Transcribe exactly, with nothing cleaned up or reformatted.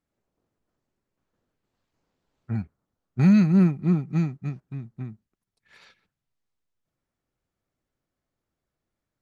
うん。うんうんうんうんうんうんうん。